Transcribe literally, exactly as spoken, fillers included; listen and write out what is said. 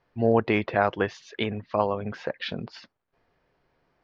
More detailed lists in following sections.